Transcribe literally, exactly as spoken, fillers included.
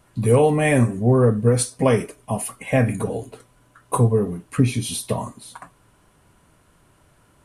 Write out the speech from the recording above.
The old man wore a breastplate of heavy gold, covered with precious stones.